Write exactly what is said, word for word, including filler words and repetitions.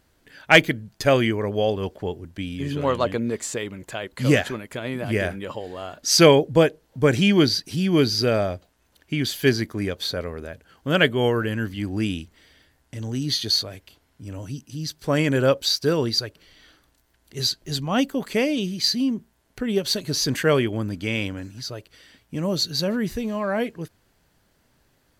I could tell you what a Waldo quote would be. He's usually. more like a Nick Saban type coach yeah. when it comes. He's not yeah. giving you a whole lot. So, but but he was he was uh, he was physically upset over that. Well, then I go over to interview Lee, and Lee's just like, you know, he he's playing it up still. He's like, is is Mike okay? He seemed pretty upset because Centralia won the game, and he's like, you know, is is everything all right with?